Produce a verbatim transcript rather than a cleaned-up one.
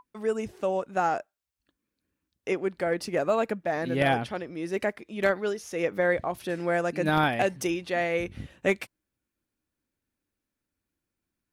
really thought that it would go together, like a band and yeah. electronic music. I, you don't really see it very often where like a, no. a D J, like